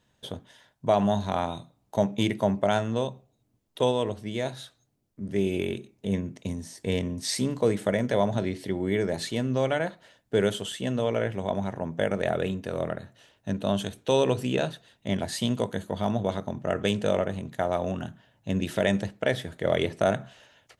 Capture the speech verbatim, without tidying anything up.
Eso. Vamos a com- ir comprando todos los días de, en, en, en cinco diferentes, vamos a distribuir de a cien dólares, pero esos cien dólares los vamos a romper de a veinte dólares. Entonces, todos los días, en las cinco que escojamos, vas a comprar veinte dólares en cada una, en diferentes precios que vaya a estar.